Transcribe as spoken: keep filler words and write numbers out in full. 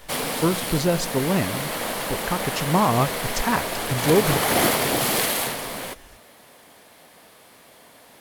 first possessed the land, but Kakachama attacked and drove him.